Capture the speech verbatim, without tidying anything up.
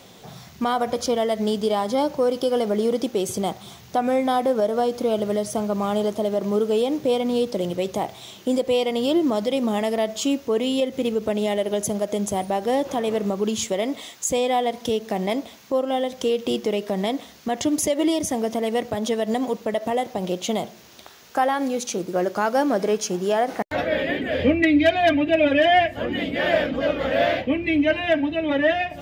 மாவட்ட செயலாளர் நீதிராஜா கோரிக்கைகளை வலியுறுத்தி பேசினார். தமிழ்நாடு வருவாய்த்துறை அலுவலர் சங்க மாநில தலைவர் முருகையன் பேரணியை தொடங்கி வைத்தார். இந்த பேரணியில் மதுரை மாநகராட்சி பொறியியல் பிரிவு பணியாளர்கள் சங்கத்தின் சார்பாக தலைவர் மகுடீஸ்வரன், செயலாளர் கே கண்ணன், பொருளாளர் கே டி துரைக்கண்ணன் மற்றும் செவிலியர் சங்க தலைவர் பஞ்சவர்ணம் உட்பட பலர் பங்கேற்றனர். கலாம் நியூஸ் செய்திகளுக்காக மதுரை செய்தியாளர் முதல்வரே முதல்வரே முதல்வரே